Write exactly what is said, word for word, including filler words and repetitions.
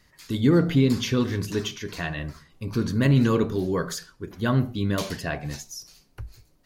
The European children's literature canon includes many notable works with young female protagonists.